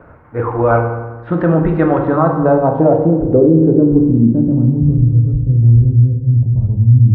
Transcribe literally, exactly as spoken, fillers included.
de jugar. Suntem un pic emoționați, dar în același timp dorim să dăm posibilitatea mai multor jucători să evolueze în Cupa României.